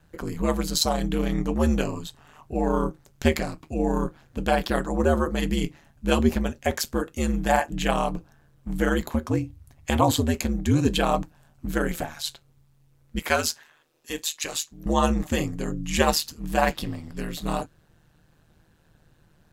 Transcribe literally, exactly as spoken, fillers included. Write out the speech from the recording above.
whoever's assigned doing the windows or pickup or the backyard or whatever it may be, they'll become an expert in that job very quickly. And also they can do the job very fast because it's just one thing. They're just vacuuming. There's not